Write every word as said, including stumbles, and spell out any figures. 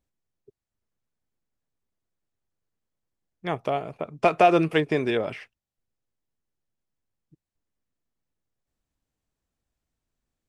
Não, tá, tá, tá, tá dando pra entender, eu acho.